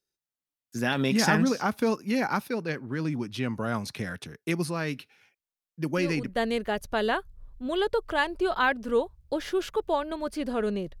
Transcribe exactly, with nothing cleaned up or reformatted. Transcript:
Does that make Yeah, I really sense? I felt yeah, I felt that really with Jim Brown's character. It was like the way জাতীয় they d উদ্যানের গাছপালা মূলত ক্রান্তীয় আর্দ্র ও শুষ্ক পর্ণমোচী ধরনের।